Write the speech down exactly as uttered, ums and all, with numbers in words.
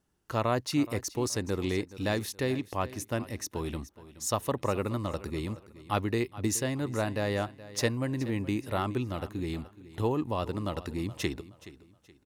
Karachi expo സെന്ററിലെ lifestyle Pakistan എക്സ്പോയിലും Zafar പ്രകടനം നടത്തുകയും അവിടെ ഡിസൈനർ ബ്രാൻഡായ ചെൻ വണ്ണിന് വേണ്ടി റാംപിൽ നടക്കുകയും ഢോൽ വാദനം നടത്തുകയും ചെയ്തു.